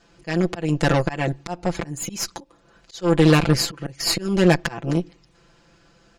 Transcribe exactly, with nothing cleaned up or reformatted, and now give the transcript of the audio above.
Vaticano para interrogar al Papa Francisco sobre la resurrección de la carne,